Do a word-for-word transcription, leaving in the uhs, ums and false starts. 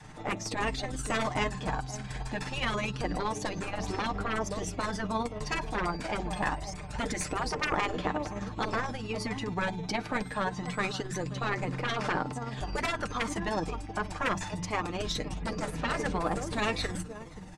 extraction cell end caps. The P L E can also use low-cost disposable Teflon end caps. The disposable end caps allow the user to run different concentrations of target compounds without the possibility of cross-contamination. The disposable extractions